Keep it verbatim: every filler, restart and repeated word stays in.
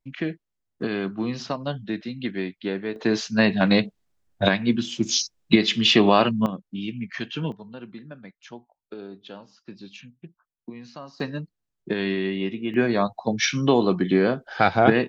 Çünkü e, bu insanlar dediğin gibi G B T'sine hani herhangi bir suç geçmişi var mı, iyi mi, kötü mü bunları bilmemek çok e, can sıkıcı. Çünkü bu insan senin e, yeri geliyor yan komşun da olabiliyor Haha.